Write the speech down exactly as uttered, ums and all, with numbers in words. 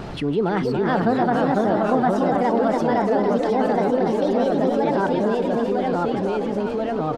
vinte e um de março, a van da vacinação, com vacinas gratuitas para adultos e crianças acima de seis meses em Florianópolis.